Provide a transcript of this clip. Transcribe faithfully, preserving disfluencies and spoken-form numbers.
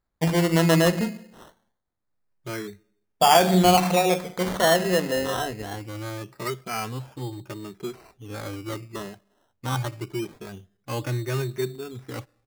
افرض ان هم ماتوا. طيب عادي ان انا احرق لك القصة عادي ولا ايه؟ عادي عادي، انا اتفرجت على نصه ومكملتوش بجد، ما حبيتوش يعني، هو كان جامد جدا في